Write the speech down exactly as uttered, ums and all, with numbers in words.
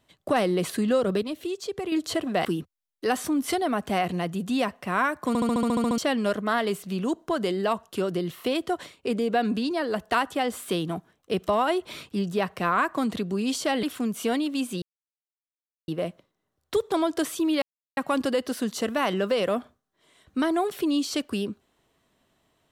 quelle sui loro benefici per il cervello. L'assunzione materna di D H A conduce al normale sviluppo dell'occhio del feto e dei bambini allattati al seno, e poi il D H A contribuisce alle funzioni visive. Tutto molto simile a quanto detto sul cervello, vero? Ma non finisce qui.